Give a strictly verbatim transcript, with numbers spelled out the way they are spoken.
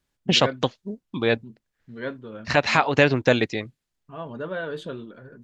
بجد. شطفه بجد. بجد والله. خد ما- حقه تالت ومتلت يعني. اه ما ده بقى يا باشا ال-